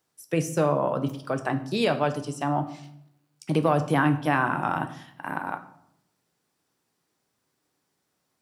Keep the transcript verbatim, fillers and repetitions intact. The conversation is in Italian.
Spesso ho difficoltà anch'io, a volte ci siamo rivolti anche a a